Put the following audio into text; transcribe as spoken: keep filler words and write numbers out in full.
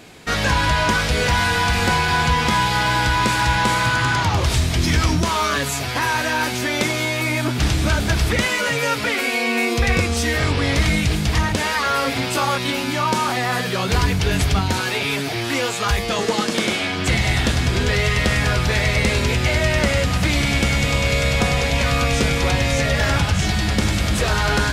Like the Walking Dead, living in fear. Consequences.